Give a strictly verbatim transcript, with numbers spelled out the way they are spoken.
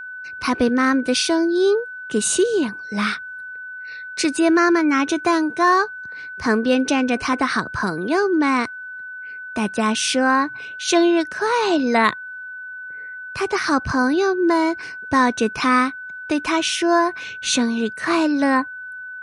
他被妈妈的声音给吸引了。只见妈妈拿着蛋糕，旁边站着他的好朋友们，大家说生日快乐。他的好朋友们抱着他，对他说生日快乐。